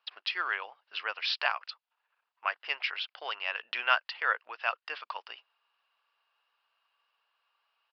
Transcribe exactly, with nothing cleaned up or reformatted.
Its material is rather stout. My pincers pulling at it do not tear it without difficulty.